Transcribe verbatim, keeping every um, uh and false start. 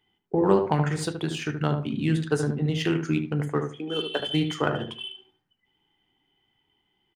Oral contraceptives should not be used as an initial treatment for female athlete riot.